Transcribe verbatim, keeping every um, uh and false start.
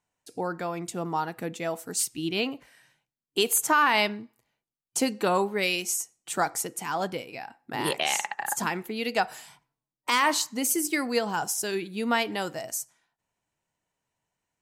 or going to a Monaco jail for speeding. It's time to go race trucks at Talladega, Max. Yeah. It's time for you to go. Ash, this is your wheelhouse, so you might know this.